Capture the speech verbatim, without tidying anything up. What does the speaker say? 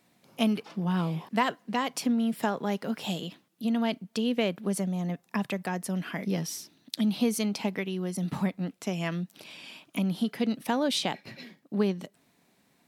And wow, that, that to me felt like, okay, you know what? David was a man after God's own heart. Yes. And his integrity was important to him. And he couldn't fellowship with